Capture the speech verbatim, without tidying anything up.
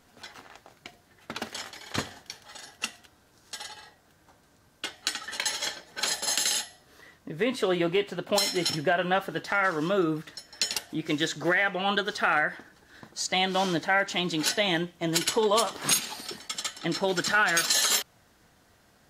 Eventually you'll get to the point that if you've got enough of the tire removed, you can just grab onto the tire, stand on the tire changing stand, and then pull up and pull the tire